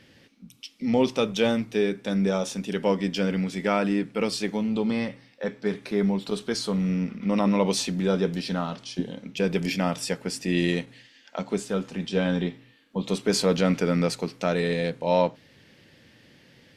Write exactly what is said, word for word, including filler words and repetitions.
Molta gente tende a sentire pochi generi musicali, però secondo me è perché molto spesso n- non hanno la possibilità di avvicinarci, cioè di avvicinarsi a questi, a questi altri generi. Molto spesso la gente tende ad ascoltare pop.